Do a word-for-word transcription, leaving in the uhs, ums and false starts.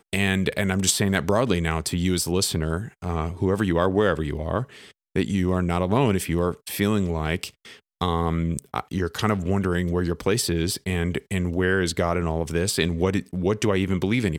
And and I'm just saying that broadly now to you as a listener, uh, whoever you are, wherever you are, that you are not alone if you are feeling like um, you're kind of wondering where your place is and and where is God in all of this and what what do I even believe in